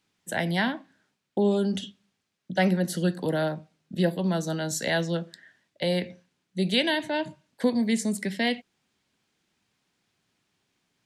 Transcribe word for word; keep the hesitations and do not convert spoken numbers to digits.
ein Jahr und dann gehen wir zurück oder wie auch immer, sondern es ist eher so, ey, wir gehen einfach, gucken, wie es uns gefällt.